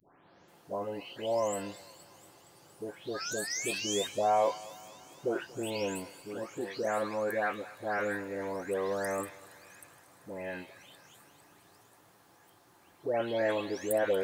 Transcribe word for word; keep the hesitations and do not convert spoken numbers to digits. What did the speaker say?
one inch one. This distance should be about thirteen. We'll push down and load out in the pattern, and then we'll go around and down nail them together.